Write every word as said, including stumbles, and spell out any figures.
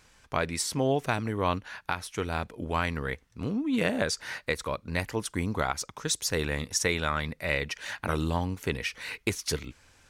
by the small family-run Astrolabe Winery. Oh, yes. It's got nettles, green grass, a crisp saline, saline edge, and a long finish. It's delicious.